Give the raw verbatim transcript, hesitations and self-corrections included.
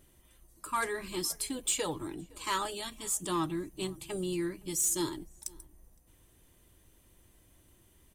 Carter has two children, Talia, his daughter, and Tamir, his son.